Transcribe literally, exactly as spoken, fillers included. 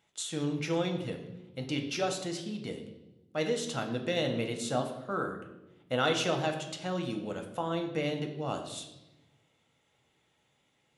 soon joined him and did just as he did. By this time the band made itself heard, and I shall have to tell you what a fine band it was.